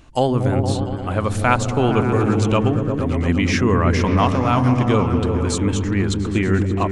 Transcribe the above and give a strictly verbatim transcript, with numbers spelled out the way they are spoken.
All events, I have a fast hold of Bernard's double, and you may be sure I shall not allow him to go until this mystery is cleared up.